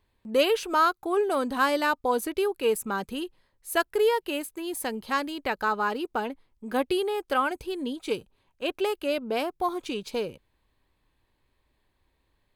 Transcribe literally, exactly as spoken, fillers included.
દેશમાં કુલ નોંધાયેલા પોઝિટિવ કેસમાંથી સક્રિય કેસની સંખ્યાની ટકાવારી પણ ઘટીને ત્રણથી નીચે એટલે કે બે પહોંચી છે.